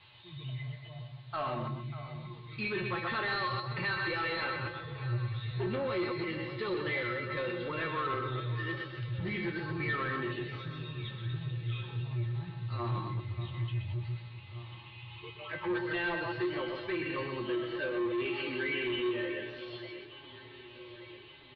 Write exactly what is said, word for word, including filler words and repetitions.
Um, even if I cut out half the I F, the noise is still there because whatever, it's, these are just mirror images. Um, of course now the signal's faded a little bit, so the H D radio data is